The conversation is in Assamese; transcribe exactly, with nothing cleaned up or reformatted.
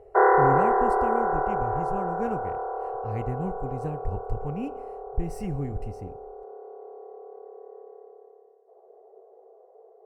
ৰোলাৰ কোষ্টাৰৰ গতি বাঢ়ি যোৱাৰ লগে লগে আইডেনৰ কলিজাৰ ধপধপনি বেছি হৈ উঠিছিল।